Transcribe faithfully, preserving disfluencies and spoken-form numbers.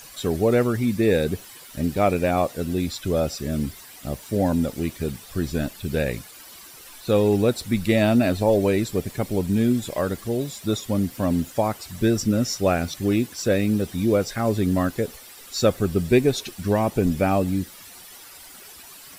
or whatever he did and got it out at least to us in a form that we could present today. So let's begin, as always, with a couple of news articles. This one from Fox Business last week, saying that the U S housing market suffered the biggest drop in value